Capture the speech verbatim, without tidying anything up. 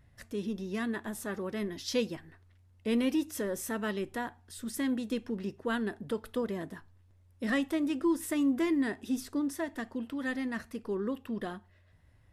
Artehirian azaroren seian. Eneritz Zabaleta zuzenbide publikoan doktorea da. Erraiten digu zein den hizkuntza eta kulturaren arteko lotura